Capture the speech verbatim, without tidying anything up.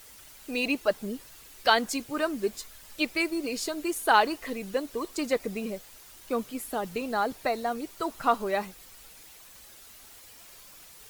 ਮੇਰੀ ਪਤਨੀ ਕਾਂਚੀਪੁਰਮ ਵਿੱਚ ਕਿਤੇ ਵੀ ਰੇਸ਼ਮ ਦੀ ਸਾੜੀ ਖ਼ਰੀਦਣ ਤੋਂ ਝਿਜਕਦੀ ਹੈ ਕਿਉਂਕਿ ਸਾਡੇ ਨਾਲ ਪਹਿਲਾਂ ਵੀ ਧੋਖਾ ਹੋਇਆ ਹੈ।